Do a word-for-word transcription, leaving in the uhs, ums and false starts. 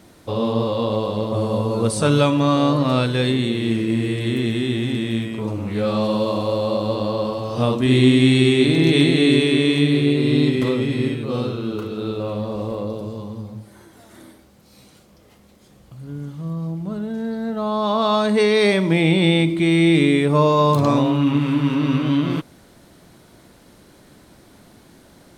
वसल्लम अलैकुम या हबीबल्लाह। राहे में की हो हम